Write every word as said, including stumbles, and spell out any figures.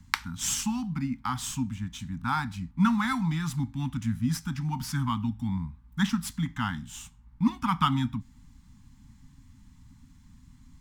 sobre a subjetividade não é o mesmo ponto de vista de um observador comum. Deixa eu te explicar isso. Num tratamento